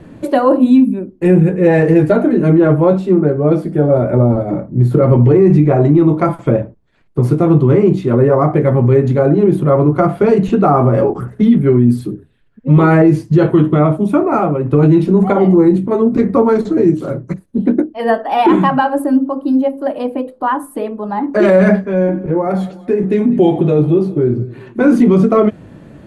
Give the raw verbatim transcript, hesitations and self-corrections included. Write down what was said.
Isso é horrível. É, é, exatamente. A minha avó tinha um negócio que ela, ela misturava banha de galinha no café. Então você estava doente, ela ia lá, pegava banha de galinha, misturava no café e te dava. É horrível isso. Mas, de acordo com ela, funcionava. Então a gente não ficava É, doente para não ter que tomar isso aí, sabe? exato. É, acabava sendo um pouquinho de efle- efeito placebo, né? É, é, eu acho que tem, tem um pouco das duas coisas. Mas assim, você estava